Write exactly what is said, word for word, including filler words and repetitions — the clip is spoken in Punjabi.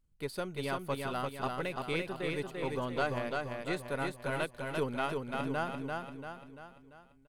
ਕਿਸਮ ਦੀਆਂ ਫਸਲਾਂ ਆਪਣੇ ਖੇਤ ਦੇ ਵਿੱਚ ਉਗਾਉਂਦਾ ਹੈ, ਜਿਸ ਤਰ੍ਹਾਂ ਕਣਕ, ਝੋਨਾ, ਗੰਨਾ